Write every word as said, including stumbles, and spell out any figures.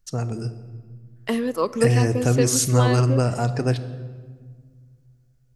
Sahnede. Evet, okuldaki Ee, tabii arkadaşlarım sınavlarında ısmarlıyor. arkadaş